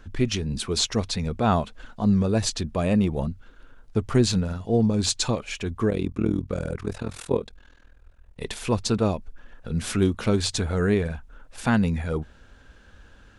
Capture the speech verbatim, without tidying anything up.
Pigeons were strutting about, unmolested by anyone. The prisoner almost touched a grey bluebird with her foot. It fluttered up and flew close to her ear, fanning her.